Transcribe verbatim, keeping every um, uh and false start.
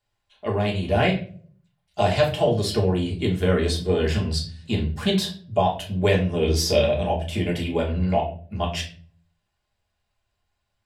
A rainy day. I have told the story in various versions in print, but when there's uh, an opportunity, when not much